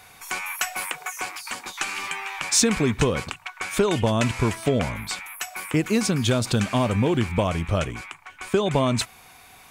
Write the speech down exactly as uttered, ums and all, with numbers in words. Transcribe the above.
Simply put, Filbond performs. It isn't just an automotive body putty. Filbond's